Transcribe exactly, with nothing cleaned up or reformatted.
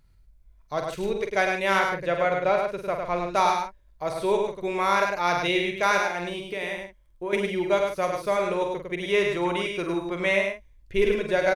अछूत कन्याक जबरदस्त सफलता अशोक कुमार आ देविका रानीकेँ ओहि युगक सबसँ लोकप्रिय जोड़ीक रूपमे फिल्म जगत